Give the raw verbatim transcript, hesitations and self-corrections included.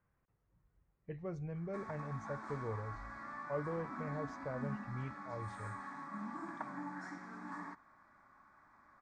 It was nimble and insectivorous, although it may have scavenged meat also.